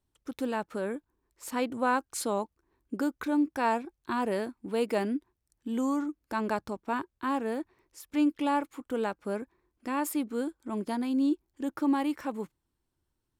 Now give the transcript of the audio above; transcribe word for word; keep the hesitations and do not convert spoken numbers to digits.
फुथुलाफोर, sidewalk चक, गोख्रों car आरो wagon, लुर, गांगाथफा आरो स्प्रिंकलार फुथुलाफोर गासैबो रंजानायनि रोखोमारि खाबु।